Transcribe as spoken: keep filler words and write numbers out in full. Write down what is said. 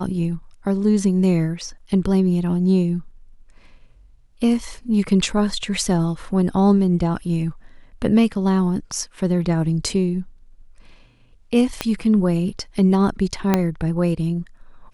you are losing theirs and blaming it on you. If you can trust yourself when all men doubt you, but make allowance for their doubting too. If you can wait and not be tired by waiting,